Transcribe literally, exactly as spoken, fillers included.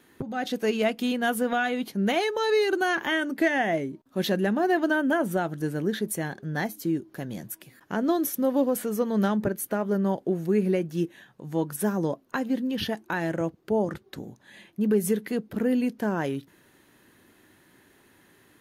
Побачите, як її називають неймовірна ен кей. Хоча для мене вона назавжди залишиться Настею Каменських. Анонс нового сезону нам представлено у вигляді вокзалу, а вірніше аеропорту. Ніби зірки прилітають.